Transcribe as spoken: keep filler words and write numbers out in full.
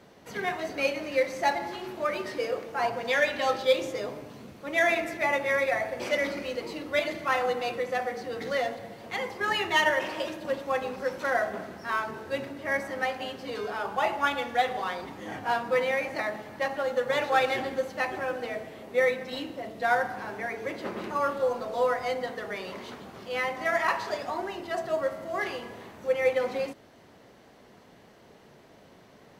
The instrument was made in the year seventeen forty-two by Guarneri del Gesù. Guarneri and Stradivari are considered to be the two greatest violin makers ever to have lived, and it's really a matter of taste which one you prefer. Um, good comparison might be to uh, white wine and red wine. Um, Guarneri's are definitely the red wine end of the spectrum. They're very deep and dark, uh, very rich and powerful in the lower end of the range. And there are actually only just over forty Guarneri del Gesù